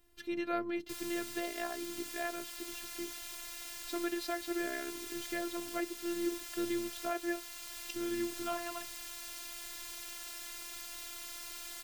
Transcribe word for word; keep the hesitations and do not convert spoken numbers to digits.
Måske det, der er mest definerer, hvad er egentlig hverdagsfilosofi. Så med det sagt, så vil jeg ønske jer som rigtig glædelig jul. Glædelig jul til dig, Per. Glædelig jul til dig, Henrik.